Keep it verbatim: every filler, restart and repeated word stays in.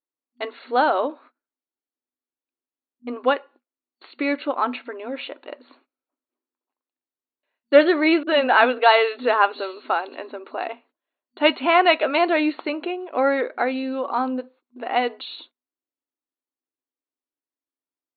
and flow in what spiritual entrepreneurship is. There's a reason I was guided to have some fun and some play. Titanic, Amanda, are you sinking or are you on the, the edge?